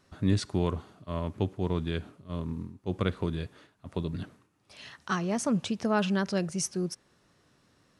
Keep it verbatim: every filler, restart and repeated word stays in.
neskôr po pôrode, po prechode a podobne. A ja som čítala, že na to existujú